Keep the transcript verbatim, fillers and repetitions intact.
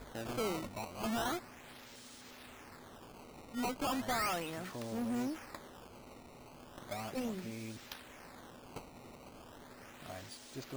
Sim. Aham. Uma campanha. Uhum. Sim.